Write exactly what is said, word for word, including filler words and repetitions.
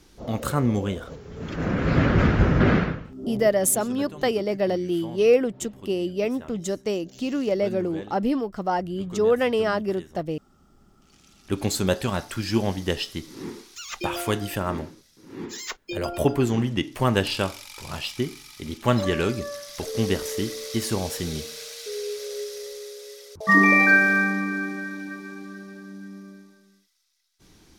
en train de mourir. ಇದರ ಸಂಯುಕ್ತ ಎಲೆಗಳಲ್ಲಿ ಏಳು ಚುಕ್ಕೆ ಎಂಟು ಜೊತೆ ಕಿರು ಎಲೆಗಳು ಅಭಿಮುಖವಾಗಿ ಜೋಡಣೆಯಾಗಿರುತ್ತವೆ. Le consommateur a toujours envie d'acheter, parfois différemment. Alors proposons-lui des points d'achat pour acheter et des points de dialogue pour converser et se renseigner.